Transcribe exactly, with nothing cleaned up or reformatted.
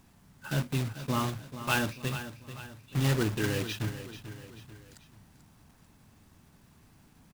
Heading along quietly in every direction.